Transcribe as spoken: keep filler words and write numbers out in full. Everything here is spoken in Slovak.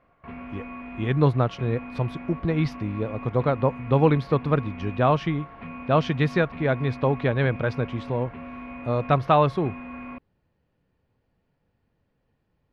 je jednoznačne, som si úplne istý, ako do, do, dovolím si to tvrdiť, že ďalší, ďalšie desiatky, ak nie stovky, ja neviem presné číslo, uh, tam stále sú.